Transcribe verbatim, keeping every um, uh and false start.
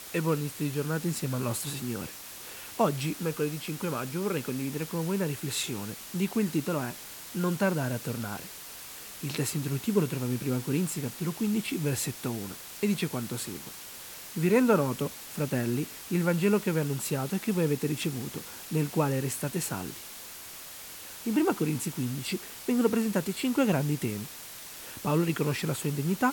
e buon inizio di giornata insieme al nostro Signore. Oggi, mercoledì cinque maggio, vorrei condividere con voi una riflessione di cui il titolo è Non tardare a tornare. Il testo introduttivo lo troviamo in prima Corinzi, capitolo quindici, versetto uno, e dice quanto segue. Vi rendo noto, fratelli, il Vangelo che vi ho annunziato e che voi avete ricevuto, nel quale restate saldi. In prima Corinzi quindici vengono presentati cinque grandi temi. Paolo riconosce la sua indegnità